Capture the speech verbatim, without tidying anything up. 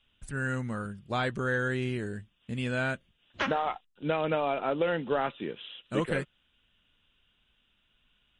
bathroom or library or any of that? No, no, no. I learned Gracias. Okay.